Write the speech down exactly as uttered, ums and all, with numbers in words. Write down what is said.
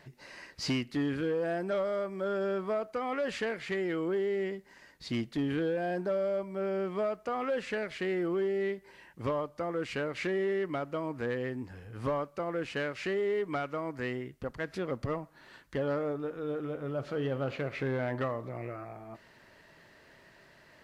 Si tu veux un homme, va-t'en le chercher, oui. Si tu veux un homme, va-t'en le chercher, oui. Va-t'en le chercher, ma dandaine. Va-t'en le chercher, ma dandaine. Puis après tu reprends. Puis alors, la, la, la feuille, elle va chercher un gars dans la...